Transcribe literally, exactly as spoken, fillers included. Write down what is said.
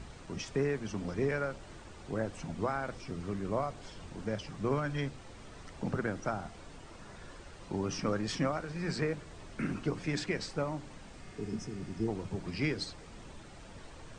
o Esteves, o Moreira, o Edson Duarte, o Júlio Lopes, o Décio Doni, cumprimentar os senhores e senhoras e dizer que eu fiz questão, ele me deu há poucos dias,